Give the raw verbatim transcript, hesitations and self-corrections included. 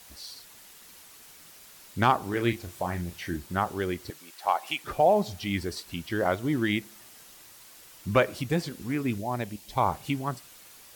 Not really to find the truth, not really to be taught. He calls Jesus teacher, as we read, but he doesn't really want to be taught. He wants